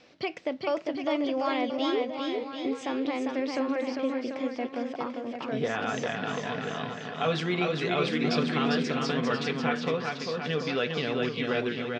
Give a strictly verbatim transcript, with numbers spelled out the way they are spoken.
Pick the both of them you want to be, and sometimes they're so hard to pick because they're both awful choices. Yeah, yeah, I know, I know. I was reading, I was reading some comments on some of our TikTok posts, and it would be like, you know, would you rather